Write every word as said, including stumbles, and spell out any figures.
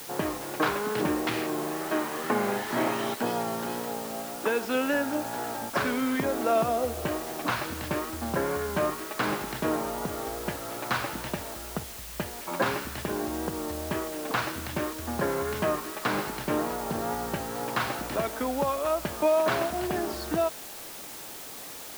There's a limit to your love. Like a waterfall in slow.